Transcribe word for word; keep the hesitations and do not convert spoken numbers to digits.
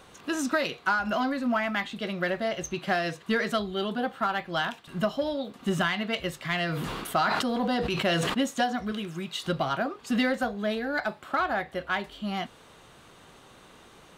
This is great. Um, the only reason why I'm actually getting rid of it is because there is a little bit of product left. The whole design of it is kind of fucked a little bit because this doesn't really reach the bottom. So there is a layer of product that I can't